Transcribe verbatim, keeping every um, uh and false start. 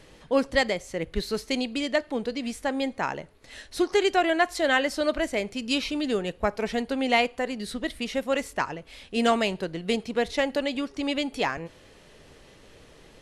oltre ad essere più sostenibili dal punto di vista ambientale. Sul territorio nazionale sono presenti dieci milioni e quattrocentomila ettari di superficie forestale, in aumento del venti per cento negli ultimi venti anni.